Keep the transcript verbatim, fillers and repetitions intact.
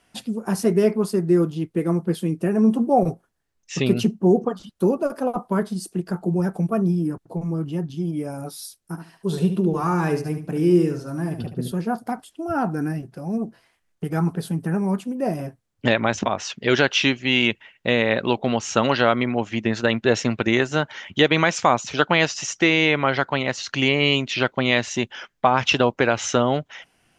acho que essa ideia que você deu de pegar uma pessoa interna é muito bom, porque te Sim, poupa de toda aquela parte de explicar como é a companhia, como é o dia a dia, as- a- os rituais da empresa, né? Que a uhum. pessoa já está acostumada, né? Então, pegar uma pessoa interna é uma ótima ideia. É mais fácil. Eu já tive é, locomoção, já me movi dentro da, em- dessa empresa e é bem mais fácil. Já conhece o sistema, já conhece os clientes, já conhece parte da operação.